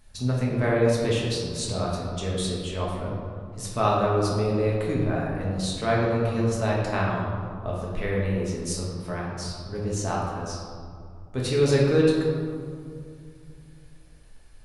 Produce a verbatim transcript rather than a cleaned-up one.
There's nothing very auspicious at the start of Joseph Joffre. His father was merely a cooper in the straggling hillside town of the Pyrenees in southern France, Rivesaltas. But he was a good